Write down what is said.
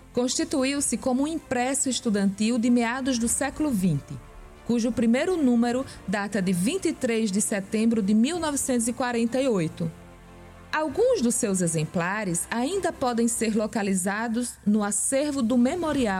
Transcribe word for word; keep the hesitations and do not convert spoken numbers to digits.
constituiu-se como um impresso estudantil de meados do século vinte, cujo primeiro número data de vinte e três de setembro de mil novecentos e quarenta e oito. Alguns dos seus exemplares ainda podem ser localizados no acervo do Memorial